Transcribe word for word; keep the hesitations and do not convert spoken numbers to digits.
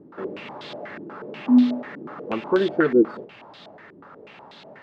I'm pretty sure this